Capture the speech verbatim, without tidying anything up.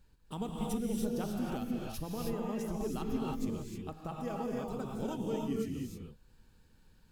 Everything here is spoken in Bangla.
আমার পিছনে বসা যাত্রীটা সমানে আমার দিকে লাথি মারছিল আর তাতে আমার মাথাটা গরম হয়ে গিয়েছিল।